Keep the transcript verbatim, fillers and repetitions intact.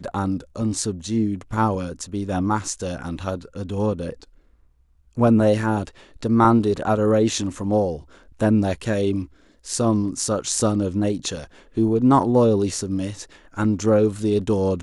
and unsubdued power to be their master and had adored it. When they had demanded adoration from all, then there came some such son of nature who would not loyally submit, and drove the adored